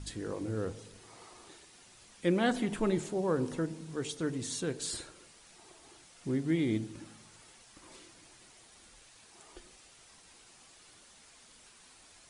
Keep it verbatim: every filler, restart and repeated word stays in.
here on earth. In Matthew twenty-four and thirty, verse thirty-six, we read,